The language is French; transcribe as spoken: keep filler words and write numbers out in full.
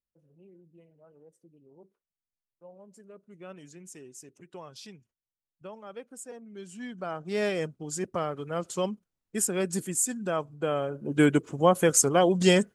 devenir ou bien dans le reste de l'Europe. Donc, on dit que leur plus grande usine, c'est plutôt en Chine. Donc, avec ces mesures barrières imposées par Donald Trump, il serait difficile de, de, de pouvoir faire cela, ou bien